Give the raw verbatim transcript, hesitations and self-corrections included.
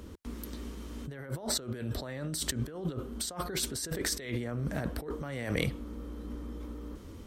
There have also been plans to build a soccer-specific stadium at Port Miami.